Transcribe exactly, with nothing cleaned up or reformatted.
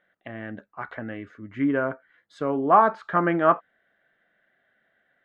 and Akane Fujita. So lots coming up.